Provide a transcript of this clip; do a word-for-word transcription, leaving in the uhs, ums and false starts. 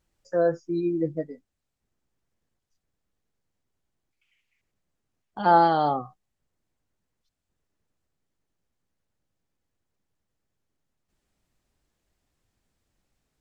así de diferente. Ah,